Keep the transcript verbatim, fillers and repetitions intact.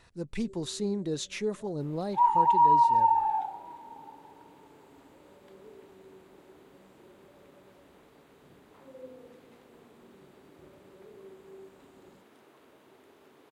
The people seemed as cheerful and light-hearted as ever.